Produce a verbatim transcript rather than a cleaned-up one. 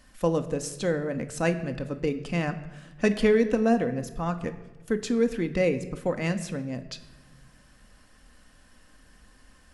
full of the stir and excitement of a big camp, had carried the letter in his pocket for two or three days before answering it.